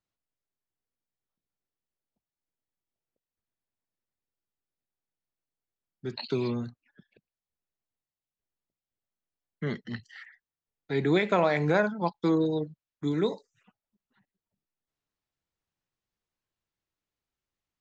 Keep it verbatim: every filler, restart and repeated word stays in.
Betul. Mhm. By the way kalau Enggar waktu dulu